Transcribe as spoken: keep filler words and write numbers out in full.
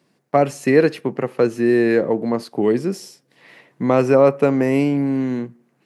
parceira, tipo, pra fazer algumas coisas, mas ela também